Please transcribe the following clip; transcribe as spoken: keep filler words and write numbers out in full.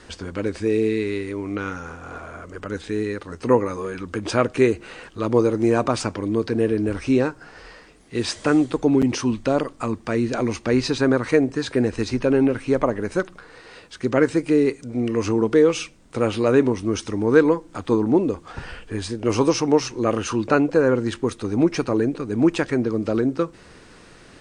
Esto me parece una, me parece retrógrado. El pensar que la modernidad pasa por no tener energía es tanto como insultar al país, a los países emergentes que necesitan energía para crecer. Es que parece que los europeos traslademos nuestro modelo a todo el mundo. Es, nosotros somos la resultante de haber dispuesto de mucho talento, de mucha gente con talento,